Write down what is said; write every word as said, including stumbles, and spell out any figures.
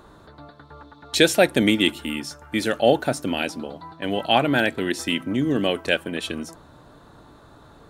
Just like the media keys, these are all customizable and will automatically receive new remote definitions